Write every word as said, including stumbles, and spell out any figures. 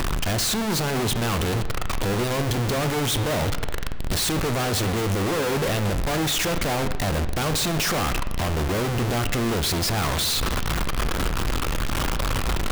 As soon as I was mounted, holding on to Dogger's belt, the supervisor gave the word and the party struck out at a bouncing trot on the road to Doctor Livesey's house.